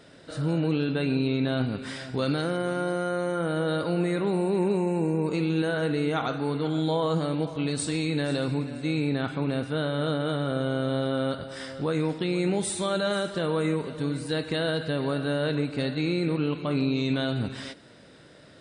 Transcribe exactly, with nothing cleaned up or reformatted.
هم البينة وما أمروا إلا ليعبدوا الله مخلصين له الدين حنفاء ويقيموا الصلاة ويؤتوا الزكاة وذلك دين القيمة.